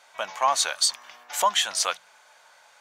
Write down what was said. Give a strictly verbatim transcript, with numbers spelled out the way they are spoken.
process. Functions such